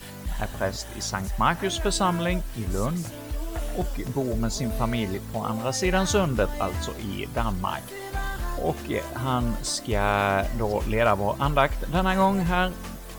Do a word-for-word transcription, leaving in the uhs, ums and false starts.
är präst i Sankt Markus församling i Lund och bor med sin familj på andra sidan sundet, alltså i Danmark. Och han ska då leda vår andakt denna gång här